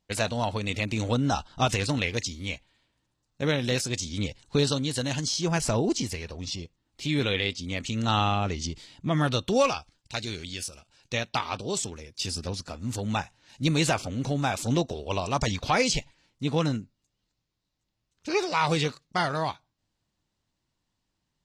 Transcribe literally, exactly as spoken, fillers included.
在冬奥会那天订婚了啊，这种那个纪念，那边那是个纪念，或者说你真的很喜欢收集这些东西，体育类的纪念品啊那些，慢慢的多了它就有意思了。但大多数的其实都是跟风买，你没在风口买，风都过了，哪怕一块钱你可能这个拿回去摆二点啊，